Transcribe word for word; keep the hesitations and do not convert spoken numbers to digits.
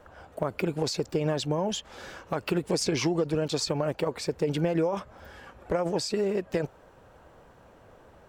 com aquilo que você tem nas mãos, aquilo que você julga durante a semana que é o que você tem de melhor, para você tentar